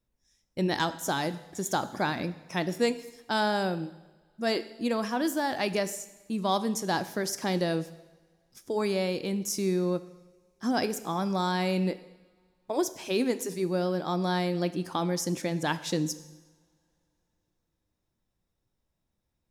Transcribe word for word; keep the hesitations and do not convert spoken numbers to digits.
in the outside to stop crying kind of thing. Um, but, you know, how does that, I guess, evolve into that first kind of foray into, I don't know, I guess, online, almost payments, if you will, and online like e-commerce and transactions?